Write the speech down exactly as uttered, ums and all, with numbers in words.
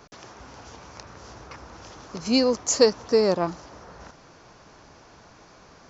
will the terra